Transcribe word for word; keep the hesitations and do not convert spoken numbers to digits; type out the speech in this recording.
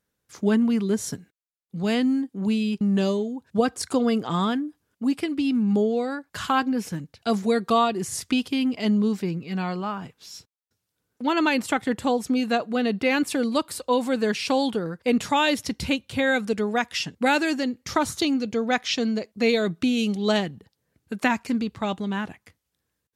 When we listen, when we know what's going on, we can be more cognizant of where God is speaking and moving in our lives. One of my instructors told me that when a dancer looks over their shoulder and tries to take care of the direction, rather than trusting the direction that they are being led, that that can be problematic.